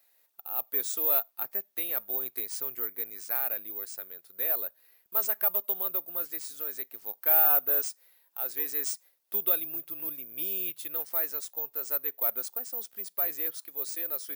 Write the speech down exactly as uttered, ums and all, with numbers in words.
A pessoa até tem a boa intenção de organizar ali o orçamento dela, mas acaba tomando algumas decisões equivocadas, às vezes tudo ali muito no limite, não faz as contas adequadas. Quais são os principais erros que você, na sua